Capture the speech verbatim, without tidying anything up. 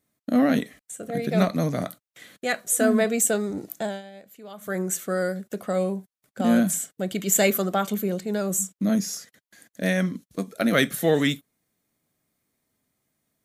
All right. So there I you go. I did not know that. Yeah, so mm. maybe some uh, few offerings for the crow gods. Yeah. Might keep you safe on the battlefield, who knows? Nice. Um, but anyway, before we